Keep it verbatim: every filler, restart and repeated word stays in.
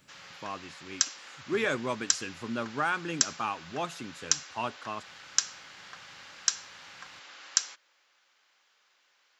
far this week. Rio Robinson from the Rambling About Washington podcast.